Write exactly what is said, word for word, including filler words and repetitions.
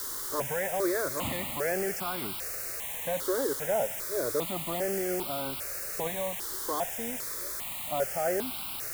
Oh, brand, oh yeah, okay. Brand new tires. That's right, I forgot. Yeah, those are brand new uh, Toyo Protzi uh, tires.